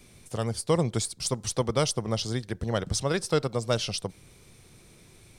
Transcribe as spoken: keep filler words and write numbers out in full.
стороны в сторону, то есть чтобы, чтобы, да, чтобы наши зрители понимали. Посмотреть стоит однозначно, чтобы